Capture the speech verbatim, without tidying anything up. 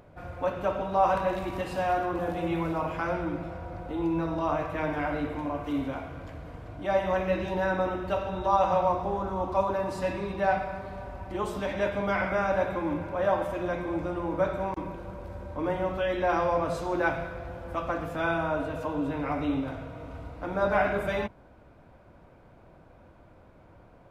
واتقوا الله الذي تساءلون به والأرحام إن الله كان عليكم رقيبا. يا أيها الذين آمنوا اتقوا الله وقولوا قولا سديدا يصلح لكم أعمالكم ويغفر لكم ذنوبكم ومن يطع الله ورسوله فقد فاز فوزا عظيما. أما بعد فإن